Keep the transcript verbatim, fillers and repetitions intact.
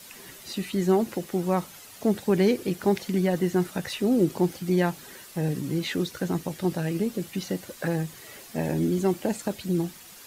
suffisant pour pouvoir contrôler, et quand il y a des infractions ou quand il y a euh, des choses très importantes à régler, qu'elles puissent être euh, euh, mises en place rapidement.